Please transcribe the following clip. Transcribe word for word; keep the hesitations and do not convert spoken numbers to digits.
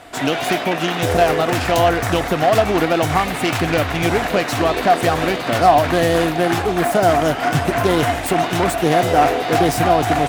Lutfi Colgjini tränar och kör. Det optimala vore väl om han fick en löpning i rygg på Exploit Café Amrytter. Ja, det är väl ungefär det som måste hända. Det scenariot